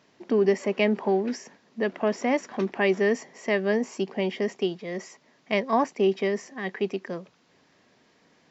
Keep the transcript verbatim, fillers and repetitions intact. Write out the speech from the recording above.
to the second pose, the process comprises seven sequential stages, and all stages are critical.